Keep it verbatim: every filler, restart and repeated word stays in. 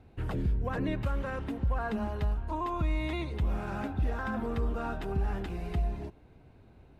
Wanipanga kupalala ui wapya mulunga kulange